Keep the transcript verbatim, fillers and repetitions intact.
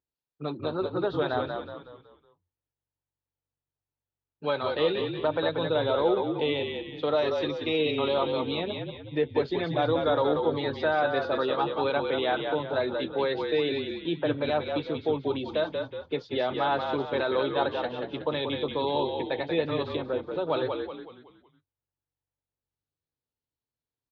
No, no, no- no te suena. Bueno, él va a pelear contra Garou, eh, sobra decir que no le va muy bien. Después, sin embargo, Garou comienza a desarrollar más poder a pelear contra el tipo este, el hiper mega fisiculturista, que se llama Super Aloy Darshan, el tipo negrito todo, que está casi desnudo siempre. ¿Sabes cuál es?